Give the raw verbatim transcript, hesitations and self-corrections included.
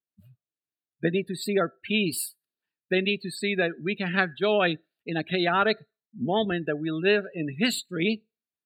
They need to see our peace. They need to see that we can have joy in a chaotic moment that we live in history,